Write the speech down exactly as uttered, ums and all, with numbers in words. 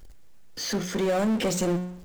¿Sufrió? ¿En qué sentido?